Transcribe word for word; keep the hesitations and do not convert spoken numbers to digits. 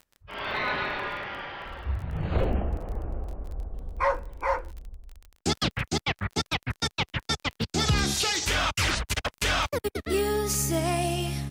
You say